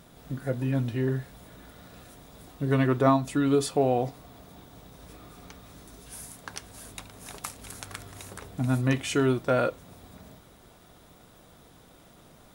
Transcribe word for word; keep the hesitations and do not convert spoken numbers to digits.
Grab the end here. We're going to go down through this hole and then make sure that that